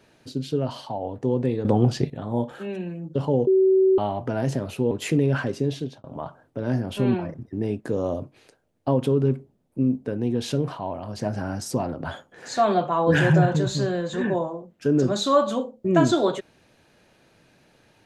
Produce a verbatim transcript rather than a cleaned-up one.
是吃了好多那个东西，然后嗯之后啊、呃本来想说去那个海鲜市场嘛，本来想说买嗯，那个澳洲的嗯的那个生蚝，然后想想还算了吧。算了吧，我觉得就是如果真的。怎么说，如但嗯是我觉得